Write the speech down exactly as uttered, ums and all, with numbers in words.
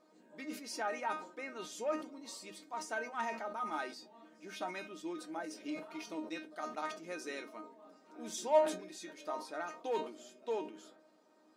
beneficiaria apenas oito municípios que passariam a arrecadar mais, justamente os oito mais ricos que estão dentro do cadastro de reserva. Os outros municípios do estado do Ceará, todos, todos,